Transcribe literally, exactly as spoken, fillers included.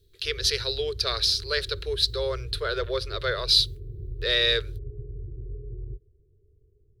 came to say hello to us, left a post on Twitter that wasn't about us. Um,